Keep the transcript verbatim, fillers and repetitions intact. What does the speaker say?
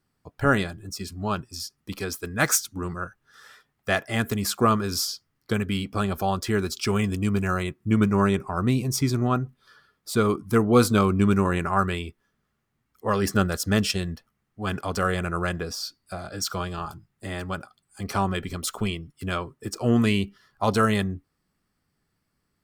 Perion in season one is because the next rumor that Anthony Scrum is going to be playing a volunteer that's joining the Numenorian, Numenorian army in season one. So there was no Numenorian army, or at least none that's mentioned, when Aldarion and Arendis uh, is going on. And when Ancalme becomes queen, you know, it's only Aldarion